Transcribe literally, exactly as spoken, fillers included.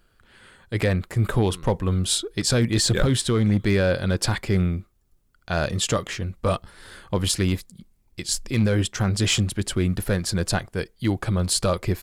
again, can cause mm. problems. It's it's supposed yeah. to only be a, an attacking uh, instruction, but obviously if it's in those transitions between defense and attack that you'll come unstuck if